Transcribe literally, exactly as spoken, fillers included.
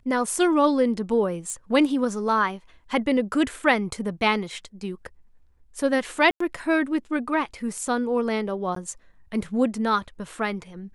Now Sir Roland de Boys, when he was alive, had been a good friend to the banished Duke, so that Frederick heard with regret whose son Orlando was, and would not befriend him.